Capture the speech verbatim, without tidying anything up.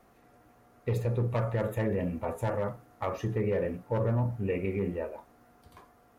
Estatu Parte-Hartzaileen Batzarra Auzitegiaren organo legegilea da.